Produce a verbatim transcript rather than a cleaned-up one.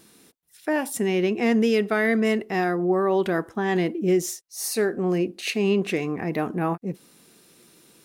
Fascinating. And the environment, our world, our planet is certainly changing. I don't know if